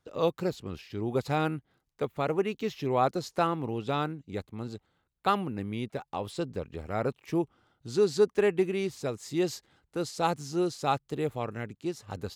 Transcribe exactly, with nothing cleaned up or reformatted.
تہٕ ٲخرس منٛز شروع گژھان تہٕ فروری کِس شروعاتس تام روزان یَتھ منٛز کم نمی تہٕ اوسط درجہ حرارت چھُ زٕ زٕ ترے ڈگری سیلسیس تہٕ ستھَ زٕ ستھَ ترے فارنہیٹ کِس حدس